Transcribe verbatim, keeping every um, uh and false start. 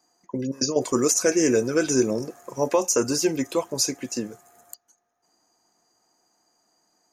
Combinaison entre l'Australie et la Nouvelle-Zélande, remporte sa deuxième victoire consécutive.